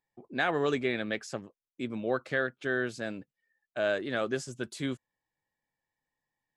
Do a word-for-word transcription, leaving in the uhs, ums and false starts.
now we're really getting a mix of even more characters, and uh, you know, this is the two